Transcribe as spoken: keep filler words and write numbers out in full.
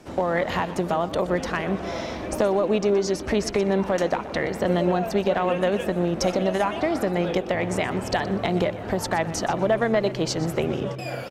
or have developed over time. So what we do is just pre-screen them for the doctors, and then once we get all of those, then we take them to the doctors and they get their exams done and get prescribed uh, whatever medications they need.